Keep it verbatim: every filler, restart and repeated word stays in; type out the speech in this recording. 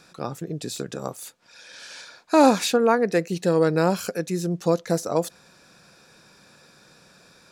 Grafen in Düsseldorf. Ach, schon lange denke ich darüber nach, diesen Podcast aufzunehmen.